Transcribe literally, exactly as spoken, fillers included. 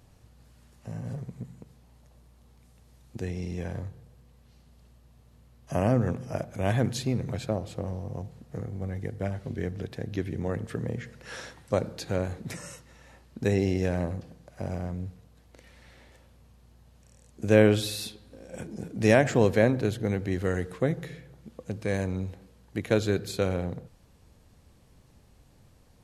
Um, the uh, and I don't, I, and I haven't seen it myself, so I'll, when I get back, I'll be able to t- give you more information. But uh, the uh, um, there's the actual event is going to be very quick, but then because it's uh,